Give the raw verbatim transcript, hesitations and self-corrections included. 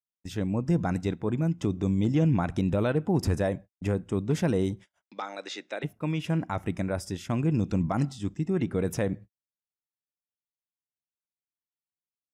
দেশের মধ্যে বাণিজ্যের পরিমাণ চোদ্দ মিলিয়ন মার্কিন ডলারে পৌঁছে যায়। দু হাজার চোদ্দ সালে বাংলাদেশের তারিফ কমিশন আফ্রিকান রাষ্ট্রের সঙ্গে নতুন বাণিজ্য চুক্তি তৈরি করেছে।